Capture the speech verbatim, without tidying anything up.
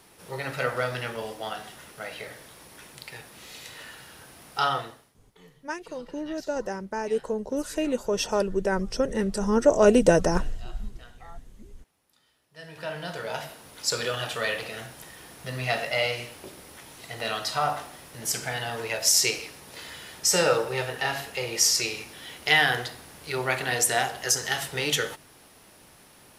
we're going to put a Roman numeral one right here. Okay. Um, من کنکور رو دادم. بعد کنکور خیلی خوشحال بودم چون امتحان رو عالی دادم. Then we've got another F, so we don't have to write it again. Then we have A, and then on top in the soprano we have C. So we have an F A C, and you'll recognize that as an F major.